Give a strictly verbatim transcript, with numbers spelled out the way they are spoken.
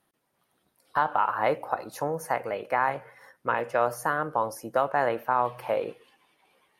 阿爸喺葵涌石梨街買左三磅士多啤梨返屋企